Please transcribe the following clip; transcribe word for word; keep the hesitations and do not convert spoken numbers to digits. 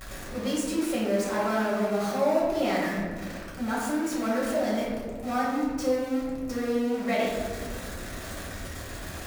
With these two fingers, I run over the whole piano. The muscles, wonderful in it. One, two, three, ready.